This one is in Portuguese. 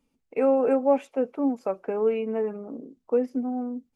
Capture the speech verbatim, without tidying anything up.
Eu, eu gosto de atum, só que ali na coisa não.